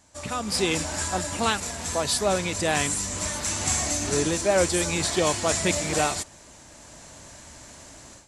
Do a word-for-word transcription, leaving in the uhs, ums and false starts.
Comes in and plant by slowing it down. The libero doing his job by picking it up.